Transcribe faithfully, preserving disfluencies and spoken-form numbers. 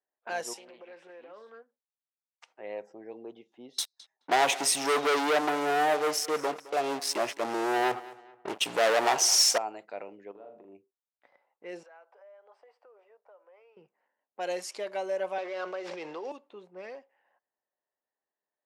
Assim no Brasileirão, né? É, foi um jogo meio difícil. Mas acho que esse jogo aí amanhã vai ser bom pro Flamengo, sim. Acho que amanhã a gente vai amassar, né, cara? Vamos jogar bem. Exato. É, não sei se tu viu também. Parece que a galera vai ganhar mais minutos, né?